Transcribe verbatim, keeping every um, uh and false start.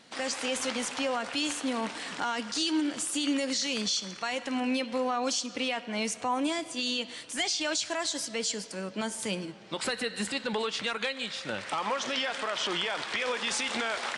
Кажется, я сегодня спела песню «Гимн сильных женщин», поэтому мне было очень приятно ее исполнять. И, ты знаешь, я очень хорошо себя чувствую вот на сцене. Ну, кстати, это действительно было очень органично. А можно я спрошу, Ян, пела действительно...